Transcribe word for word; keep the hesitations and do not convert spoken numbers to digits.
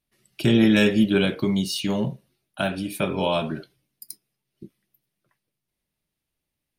Quel est l'avis de la commission ? Avis favorable.